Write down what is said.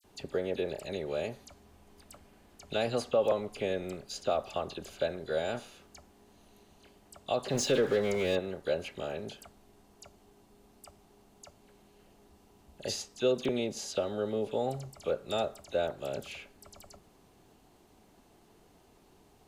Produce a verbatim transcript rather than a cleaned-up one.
to bring it in anyway. Nihil Spellbomb can stop Haunted Fengraf. I'll consider bringing in Wrenchmind. I still do need some removal, but not that much.